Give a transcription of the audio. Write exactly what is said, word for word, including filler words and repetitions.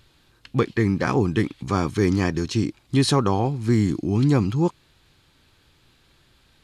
Bệnh tình đã ổn định và về nhà điều trị, nhưng sau đó vì uống nhầm thuốc